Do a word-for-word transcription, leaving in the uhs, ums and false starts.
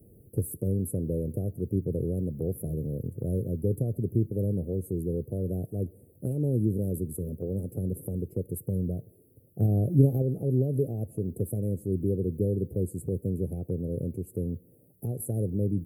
to Spain someday and talk to the people that run the bullfighting range, right? Like, go talk to the people that own the horses that are part of that. Like, and I'm only using that as an example. We're not trying to fund a trip to Spain, but, uh, you know, I would, I would love the option to financially be able to go to the places where things are happening that are interesting outside of maybe